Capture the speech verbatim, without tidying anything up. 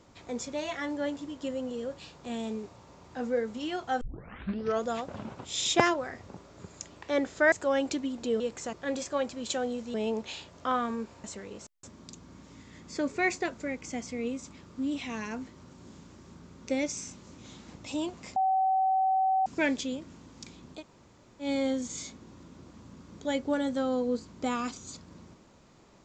and today I'm going to be giving you an, a review of Roald Dahl Shower. And first going to be doing, except I'm just going to be showing you the um, accessories. So first up for accessories, we have this pink scrunchie. It is like one of those bath